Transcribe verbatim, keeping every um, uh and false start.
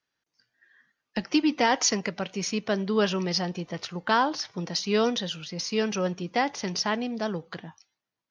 Activitats en què participen dues o més entitats locals, fundacions, associacions o entitats sense ànim de lucre.